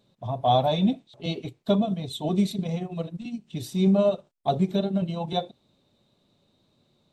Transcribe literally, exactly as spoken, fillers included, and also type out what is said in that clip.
මහා පාරයිනේ. ඒ එක්කම මේ සෝදිසි මෙහෙයුම් වලදී කිසිම අධිකරණ නියෝගයක්